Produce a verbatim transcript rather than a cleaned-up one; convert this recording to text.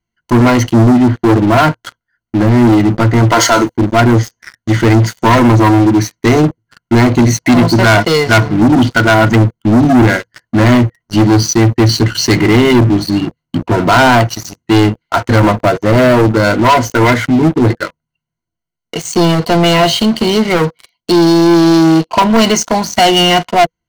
por mais que mude o formato, né, ele tenha passado por várias diferentes formas ao longo desse tempo, né, aquele espírito da, da luta, da aventura, né, de você ter seus segredos e, e combates, e ter a trama com a Zelda. Nossa, eu acho muito legal. Sim, eu também acho incrível. E como eles conseguem atuar